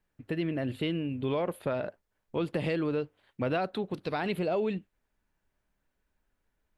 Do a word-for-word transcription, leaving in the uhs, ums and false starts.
ابتدي من ألفين دولار، فقلت حلو ده. بدأته كنت بعاني في الأول.